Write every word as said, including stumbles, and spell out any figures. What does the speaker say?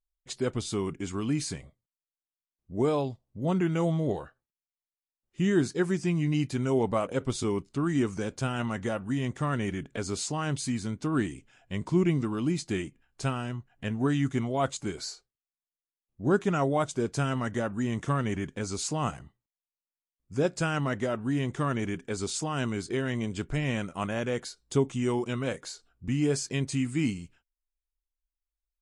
next episode is releasing. Well, wonder no more. Here's everything you need to know about episode three of That Time I Got Reincarnated as a Slime Season three, including the release date, time, and where you can watch this. Where can I watch That Time I Got Reincarnated as a Slime? That Time I Got Reincarnated as a Slime is airing in Japan on A D X, Tokyo M X, B S N T V,